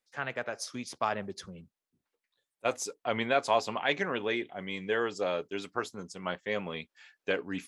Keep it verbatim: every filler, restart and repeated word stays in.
kind of got that sweet spot in between. That's, I mean, that's awesome. I can relate. I mean, there was a, there's a person that's in my family that re,